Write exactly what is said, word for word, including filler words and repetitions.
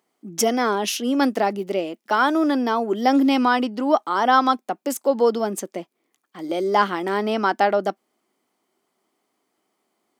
ಜನ ಶ್ರೀಮಂತ್ರಾಗಿದ್ರೆ ಕಾನೂನನ್ನ ಉಲ್ಲಂಘ್ನೆ ಮಾಡಿದ್ರೂ ಆರಾಮಾಗ್ ತಪ್ಪಿಸ್ಕೋಬೋದು ಅನ್ಸತ್ತೆ. ಅಲ್ಲೆಲ್ಲ ಹಣನೇ ಮಾತಾಡೋದಪ್ಪ.